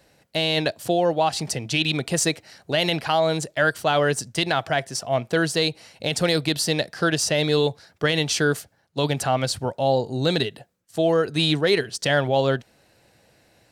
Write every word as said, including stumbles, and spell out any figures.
And for Washington, J D McKissic, Landon Collins, Eric Flowers did not practice on Thursday. Antonio Gibson, Curtis Samuel, Brandon Scherf, Logan Thomas were all limited. For the Raiders, Darren Waller,